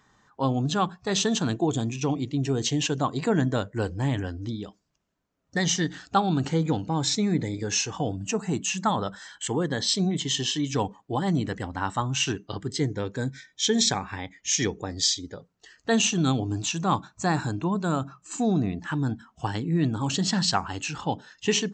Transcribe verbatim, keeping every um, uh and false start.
呃，我们知道在生产的过程之中，一定就会牵涉到一个人的忍耐能力哦。但是当我们可以拥抱性欲的一个时候，我们就可以知道了，所谓的性欲其实是一种我爱你的表达方式，而不见得跟生小孩是有关系的。但是呢，我们知道在很多的妇女她们怀孕然后生下小孩之后，其实